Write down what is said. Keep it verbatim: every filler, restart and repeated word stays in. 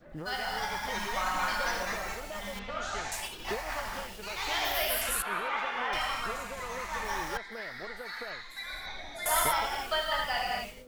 Yes, ma'am. What does that say?